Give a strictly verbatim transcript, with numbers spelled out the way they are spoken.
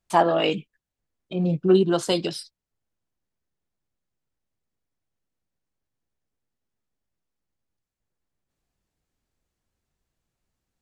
pensado en, en incluirlos ellos.